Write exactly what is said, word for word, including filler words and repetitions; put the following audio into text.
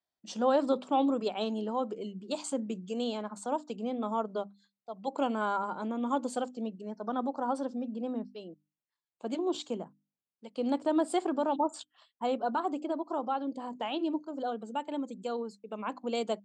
مش اللي هو يفضل طول عمره بيعاني، اللي هو ب ال بيحسب بالجنيه، أنا صرفت جنيه النهارده، طب بُكرة أنا أنا النهارده صرفت مِيّة جنيه، طب أنا بُكرة هاصرف مِيّة جنيه من فين؟ فدي المشكلة، لكن إنك لمّا تسافر برّه مصر هيبقى بعد كده بُكرة وبعده أنت هتعاني ممكن في الأول، بس بعد كده لمّا تتجوّز ويبقى معاك ولادك